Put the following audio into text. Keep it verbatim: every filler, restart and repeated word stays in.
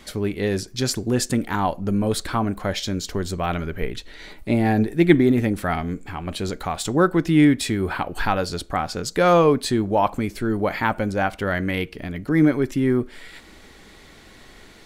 is just listing out the most common questions towards the bottom of the page. And they can be anything from how much does it cost to work with you, to how, how does this process go, to walk me through what happens after I make an agreement with you.